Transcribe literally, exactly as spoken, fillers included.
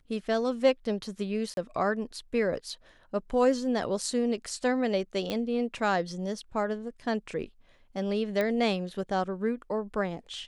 He fell a victim to the use of ardent spirits, a poison that will soon exterminate the Indian tribes in this part of the country and leave their names without a root or branch.